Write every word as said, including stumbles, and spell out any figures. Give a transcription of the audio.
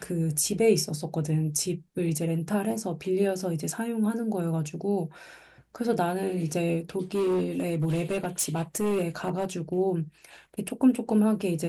그 집에 있었었거든. 집을 이제 렌탈해서 빌려서 이제 사용하는 거여가지고. 그래서 나는 이제 독일의 뭐 레베 같이 마트에 가가지고 이렇게 조금 조금하게 이제